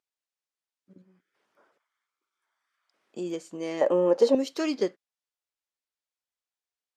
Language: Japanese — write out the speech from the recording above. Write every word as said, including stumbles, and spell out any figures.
うん。いいですね。うん、私も一人で